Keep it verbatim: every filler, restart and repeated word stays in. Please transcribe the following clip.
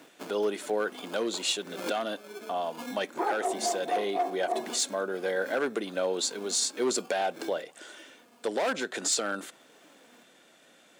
ability for it. He knows he shouldn't have done it. Um, Mike McCarthy said, hey, we have to be smarter there. Everybody knows it was it was a bad play. The larger concern